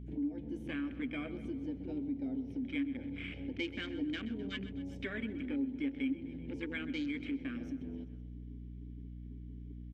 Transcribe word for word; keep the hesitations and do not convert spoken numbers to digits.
from north to south, regardless of zip code, regardless of gender. But they found the number one starting to go dipping was around the year two thousand.